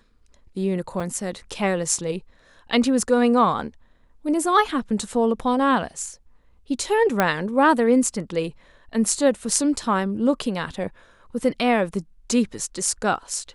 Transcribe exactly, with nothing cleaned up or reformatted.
the unicorn said carelessly, and he was going on, when his eye happened to fall upon Alice. He turned round rather instantly, and stood for some time looking at her with an air of the deepest disgust.